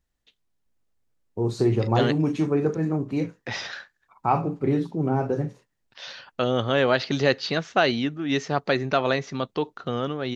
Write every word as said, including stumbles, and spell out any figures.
Ou seja, mais Então, um motivo ainda para ele não ter rabo preso com nada, né? aham, eu acho que ele já tinha saído e esse rapazinho tava lá em cima tocando. Aí